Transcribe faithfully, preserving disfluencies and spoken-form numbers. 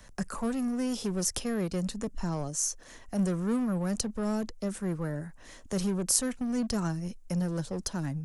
Accordingly he was carried into the palace, and the rumor went abroad everywhere that he would certainly die in a little time.